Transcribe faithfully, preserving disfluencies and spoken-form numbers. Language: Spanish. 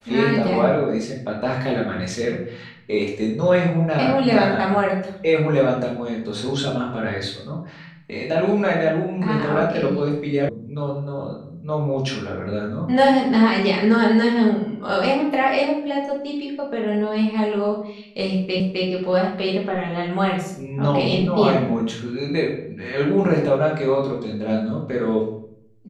Ah, fiesta o ya. algo, dicen patasca al amanecer, este, no es Es una, un una, levantamuerto. es un levantamuertos, se usa más para eso, ¿no? En alguna, en algún Ah, ok. restaurante lo puedes pillar, no, no, no mucho, la verdad, ¿no? No es, ah, ya, no, no es un, o es un tra- es un plato típico, pero no es algo este que puedas pedir para el almuerzo. Ok, No, no hay entiendo. mucho. De, de- de algún restaurante que otro tendrá, ¿no? Pero